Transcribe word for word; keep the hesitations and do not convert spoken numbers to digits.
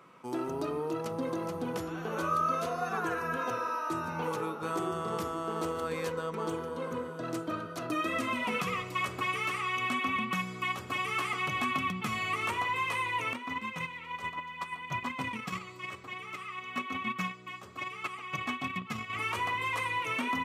முருகாய நம.